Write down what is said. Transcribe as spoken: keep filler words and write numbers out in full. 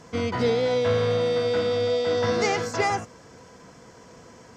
This just